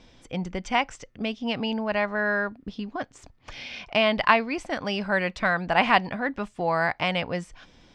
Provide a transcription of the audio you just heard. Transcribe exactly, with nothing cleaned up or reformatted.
into the text, making it mean whatever he wants. And I recently heard a term that I hadn't heard before, and it was